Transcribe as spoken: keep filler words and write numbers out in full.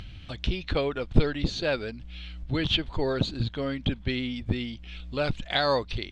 a key code of thirty-seven, which of course is going to be the left arrow key.